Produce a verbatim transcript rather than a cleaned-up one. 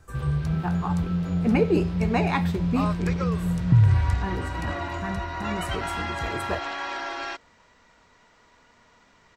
That coffee. It may be, it may actually be three weeks. I just can't. Time, time escapes me these days, but